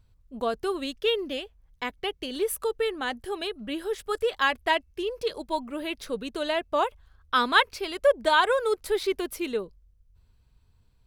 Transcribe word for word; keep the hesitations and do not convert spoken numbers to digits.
গত উইকেণ্ডে একটা টেলিস্কোপের মাধ্যমে বৃহস্পতি আর তার তিনটে উপগ্রহের ছবি তোলার পর আমার ছেলে তো দারুণ উচ্ছ্বসিত ছিল।